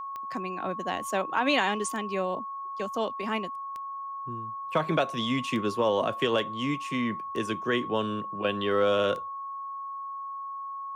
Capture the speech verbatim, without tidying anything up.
coming over there. So I mean, I understand your your thought behind it. Hmm. Tracking back to the YouTube as well, I feel like YouTube is a great one when you're a